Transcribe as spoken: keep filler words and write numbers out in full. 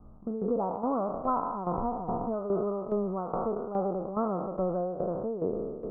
when you get out more, flat on a little things like six-legged iguanas that they raise for food.